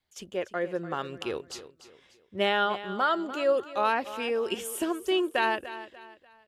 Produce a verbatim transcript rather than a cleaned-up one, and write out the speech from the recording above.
to get over mum guilt. Now, mum guilt, I feel, is something that